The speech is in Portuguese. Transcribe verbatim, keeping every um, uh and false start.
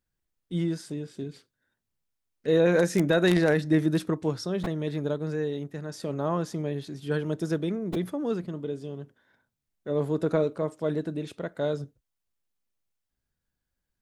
Isso, isso, isso. É, assim, dadas as devidas proporções, né? Imagine Dragons é internacional, assim, mas Jorge Mateus é bem, bem famoso aqui no Brasil, né? Ela volta com a, com a palheta deles pra casa.